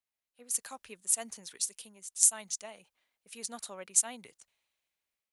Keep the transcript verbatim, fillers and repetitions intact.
Here is a copy of the sentence which the king is to sign today, if he has not already signed it.